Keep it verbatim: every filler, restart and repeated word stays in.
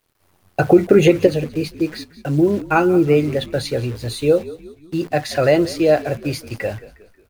Acull projectes artístics amb un alt nivell d'especialització i excel·lència artística.